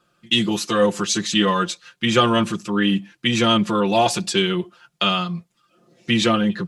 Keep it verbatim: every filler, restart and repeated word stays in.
Eagles throw for sixty yards, Bijan run for three, Bijan for a loss of two, um, Bijan